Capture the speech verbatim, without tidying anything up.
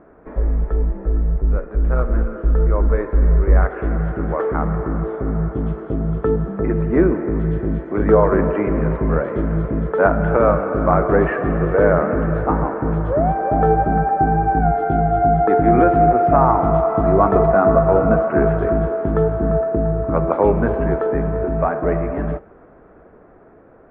that determines your basic reactions to what happens. It's you, with your ingenious brain, that turns vibrations of air into sound. If you listen to sound, you understand the whole mystery of things, because the whole mystery of things is vibrating in it.